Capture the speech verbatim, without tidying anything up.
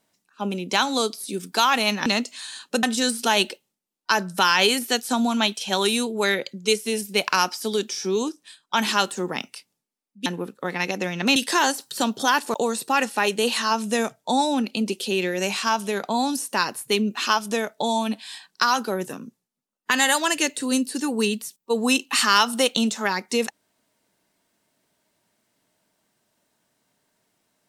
how many downloads you've gotten on it, but not just like advice that someone might tell you where this is the absolute truth on how to rank. And we're, we're going to get there in a minute, because some platform or Spotify, they have their own indicator. They have their own stats. They have their own algorithm. And I don't want to get too into the weeds, but we have the interactive